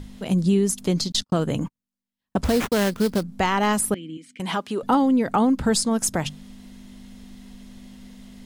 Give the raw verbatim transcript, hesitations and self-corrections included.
and used vintage clothing. A place where a group of badass ladies can help you own your own personal expression.